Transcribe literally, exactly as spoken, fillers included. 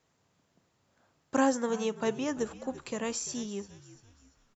празднование победы в кубке россии